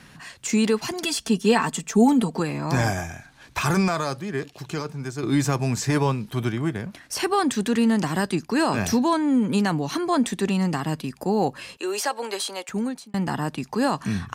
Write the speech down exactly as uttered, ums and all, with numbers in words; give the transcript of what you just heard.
주의를 환기시키기에 아주 좋은 도구예요. 네. 다른 나라도 이래? 국회 같은 데서 의사봉 세 번 두드리고 이래요? 세 번 두드리는 나라도 있고요. 네. 두 번이나 뭐 한 번 두드리는 나라도 있고 의사봉 대신에 종을 치는 나라도 있고요. 음.